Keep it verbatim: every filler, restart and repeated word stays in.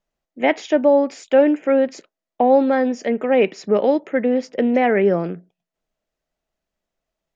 Vegetables, stone fruits, almonds and grapes were all produced in Marion.